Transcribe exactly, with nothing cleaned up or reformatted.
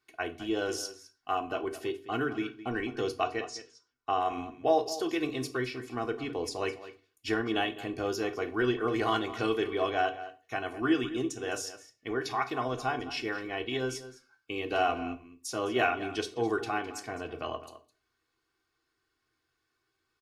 ideas um, that would fit underneath, underneath those buckets, um, while still getting inspiration from other people. So like Jeremy Knight, Ken Posick, like really early on in COVID, we all got kind of really into this, and we're talking all the time and sharing ideas. And um, so, yeah, I mean, just over time, it's kind of developed.